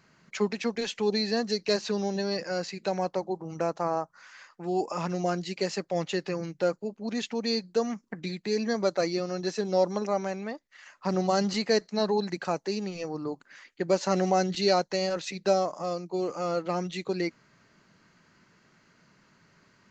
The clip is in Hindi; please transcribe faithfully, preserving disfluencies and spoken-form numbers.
छोटी छोटी स्टोरीज हैं, जो कैसे उन्होंने अ, सीता माता को ढूंढा था, वो हनुमान जी कैसे पहुंचे थे उन तक, वो पूरी स्टोरी एकदम डिटेल में बताई है उन्होंने। जैसे नॉर्मल रामायण में हनुमान जी का इतना रोल दिखाते ही नहीं है वो लोग, कि बस हनुमान जी आते हैं और सीता अ, उनको अ, राम जी को ले